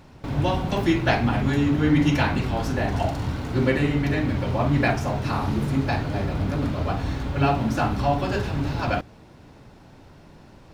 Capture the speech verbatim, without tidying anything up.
ว่าก็ฟีดแบ็กมาด้วยด้วยวิธีการที่เขาแสดงออกคือไม่ได้ไม่ได้เหมือนกับว่ามีแบบสอบถามหรือฟีดแบ็กอะไรแต่มันก็เหมือนกับว่าเวลาผมสั่งเขาก็จะทำท่าแบบ